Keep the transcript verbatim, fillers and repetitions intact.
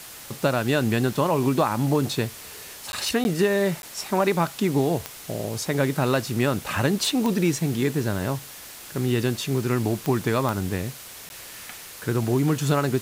없다라면 몇 년 동안 얼굴도 안 본 채 사실은 이제 생활이 바뀌고 어, 생각이 달라지면 다른 친구들이 생기게 되잖아요. 그럼 예전 친구들을 못 볼 때가 많은데 그래도 모임을 주선하는 그